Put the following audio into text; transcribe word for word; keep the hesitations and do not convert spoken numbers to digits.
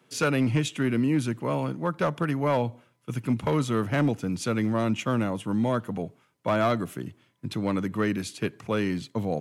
setting history to music, well, it worked out pretty well for the composer of Hamilton, setting Ron Chernow's remarkable biography into one of the greatest hit plays of all